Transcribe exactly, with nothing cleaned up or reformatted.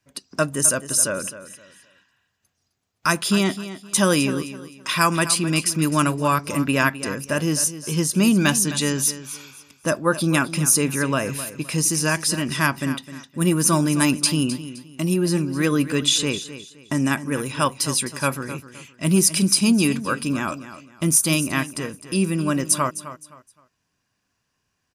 of this episode. I can't tell you how much he makes me want to walk and be active. That is his main message is that working out can save your life, because his accident happened when he was only nineteen and he was in really good shape, and that really helped his recovery. And he's continued working out and staying active even when it's hard.